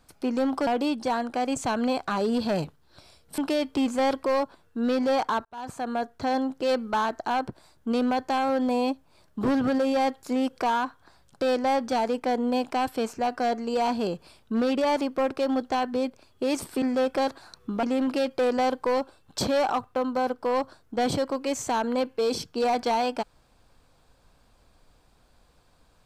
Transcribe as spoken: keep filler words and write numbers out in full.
Film को बड़ी जानकारी सामने आई है। फिल्म के टीजर को मिले अपार समर्थन के बाद अब निर्माताओं ने भूल भुलैया थ्री का ट्रेलर जारी करने का फैसला कर लिया है। मीडिया रिपोर्ट के मुताबिक इस फिल्म लेकर फिल्म के ट्रेलर को छह अक्टूबर को दर्शकों के सामने पेश किया जाएगा।